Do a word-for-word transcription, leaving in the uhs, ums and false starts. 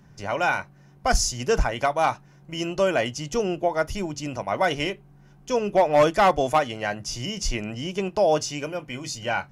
時候啦，不時都提及啊，面對嚟自中國嘅挑戰同埋威脅，中國外交部發言人此前已經多次咁樣表示啊，